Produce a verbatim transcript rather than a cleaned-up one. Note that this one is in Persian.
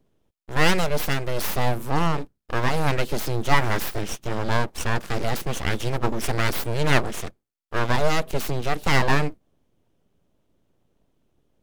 و نویسنده سوم آقای هنری کیسینجر هستش که حالا شاید خیلی اسمش عجیبه با هوش مصنوعی نباشه. آقای کیسینجر که الان